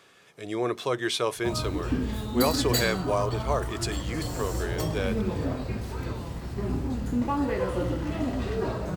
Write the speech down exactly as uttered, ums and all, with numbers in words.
and you want to plug yourself in somewhere, we also have Wild at Heart. It's a youth program that